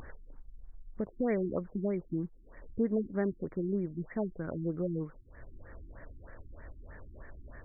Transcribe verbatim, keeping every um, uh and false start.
but failed observation did not venture to leave the shelter of the grove.